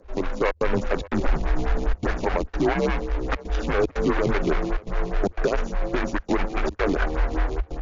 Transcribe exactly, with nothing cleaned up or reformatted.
und organisative Informationen schnell zu übermitteln. Und das sind die Gründe der Welle.